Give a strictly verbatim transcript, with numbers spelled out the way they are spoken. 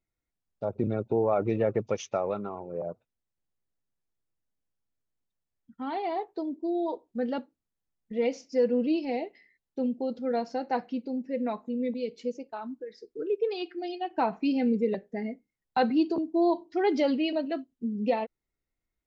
ताकि मेरे को आगे जाके पछतावा ना हो यार। हाँ यार, तुमको मतलब रेस्ट जरूरी है तुमको थोड़ा सा, ताकि तुम फिर नौकरी में भी अच्छे से काम कर सको। लेकिन एक महीना काफी है मुझे लगता है। अभी तुमको थोड़ा जल्दी मतलब